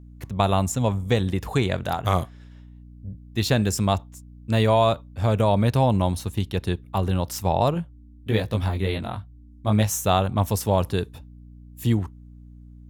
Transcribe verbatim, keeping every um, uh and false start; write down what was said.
maktbalansen var väldigt skev där. Ja. Det kändes som att när jag hörde av mig till honom så fick jag typ aldrig något svar. Du vet, de här grejerna. Man mässar, man får svar typ